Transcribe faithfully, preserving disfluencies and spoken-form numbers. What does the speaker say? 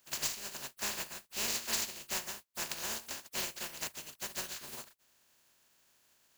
La seva càrrega és facilitada per l'alta electronegativitat del hardware.